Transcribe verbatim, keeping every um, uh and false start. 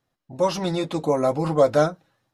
Bost minutuko labur bat da,